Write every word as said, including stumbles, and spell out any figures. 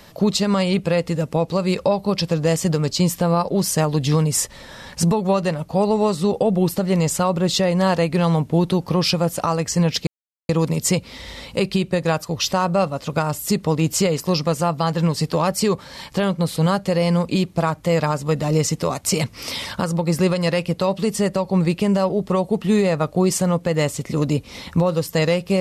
kućama i preti da poplavi oko četrdeset domaćinstava u selu Đunis. Zbog vode na kolovozu obustavljen je saobraćaj na regionalnom putu Kruševac-Aleksinački rudnici. Ekipe gradskog štaba, vatrogasci, policija i služba za vanrednu situaciju trenutno su na terenu i prate razvoj dalje situacije. A zbog izlivanja reke Toplice tokom vikenda u Prokuplju je evakuisano pedeset ljudi. Vodostaj reke